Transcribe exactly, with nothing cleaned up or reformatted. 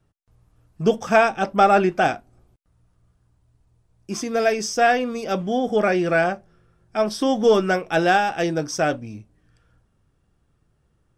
Dukha at maralita. Isinalaysay ni Abu Hurairah ang sugo ng ala ay nagsabi,